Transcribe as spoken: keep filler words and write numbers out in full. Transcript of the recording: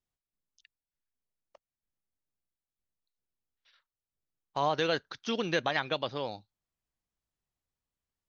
아, 내가 그쪽은 내가 많이 안 가봐서.